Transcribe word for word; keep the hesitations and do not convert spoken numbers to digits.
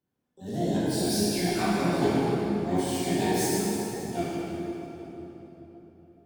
L'île se situe un peu au sud-est de